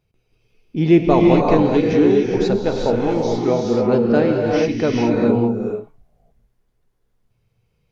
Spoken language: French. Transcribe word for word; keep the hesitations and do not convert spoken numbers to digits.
Il est par Breckenridge pour sa performance lors de la bataille de Chickamauga.